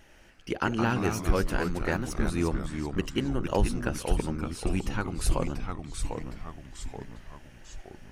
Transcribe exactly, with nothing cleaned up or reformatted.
Die Anlage ist heute ein modernes Museum mit Innen- und Außengastronomie sowie Tagungsräumen.